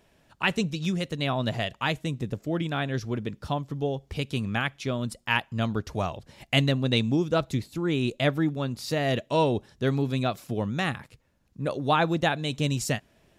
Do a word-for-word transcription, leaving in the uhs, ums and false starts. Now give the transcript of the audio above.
I think that you hit the nail on the head. I think that the 49ers would have been comfortable picking Mac Jones at number twelve. And then when they moved up to three, everyone said, oh, they're moving up for Mac. No, why would that make any sense?